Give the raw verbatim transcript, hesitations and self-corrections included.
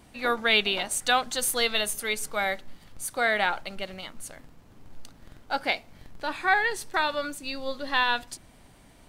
your radius. Don't just leave it as three squared. Square it out and get an answer. Okay, the hardest problems you will have to